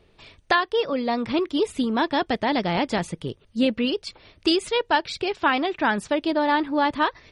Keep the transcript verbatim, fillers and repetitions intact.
ताकि उल्लंघन की सीमा का पता लगाया जा सके। ये ब्रीच तीसरे पक्ष के फाइनल ट्रांसफर के दौरान हुआ था,